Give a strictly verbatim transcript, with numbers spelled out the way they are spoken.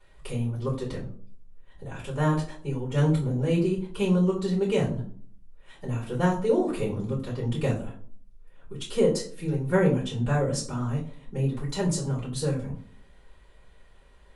came and looked at him, and after that the old gentleman and lady came and looked at him again, and after that they all came and looked at him together, which Kit, feeling very much embarrassed by, made a pretence of not observing.